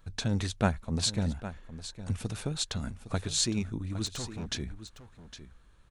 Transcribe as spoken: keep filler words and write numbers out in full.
had turned his back on the scanner, and for the first time I could see who he was talking to.